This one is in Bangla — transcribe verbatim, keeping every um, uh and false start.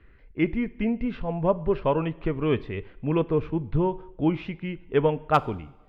এটির তিনটি সম্ভাব্য স্বরনিক্ষেপ রয়েছে, মূলত শুদ্ধ, কৈশিকী এবং কাকলি।